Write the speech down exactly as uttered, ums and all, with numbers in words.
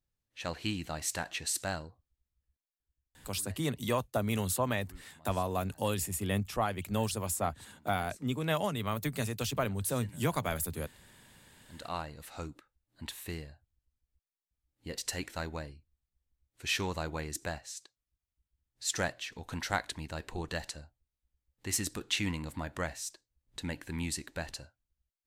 shall he thy stature spell. Kossakin, jotta minun somet tavallaan olisi silleen Trivik nousevassa, ää, niin kuin ne on, niin mä tykkään siitä tosi paljon, mutta se on joka päivästä työtä. And I of hope and fear. Yet take thy way, for sure thy way is best. Stretch or contract me thy poor debtor. This is but tuning of my breast, to make the music better.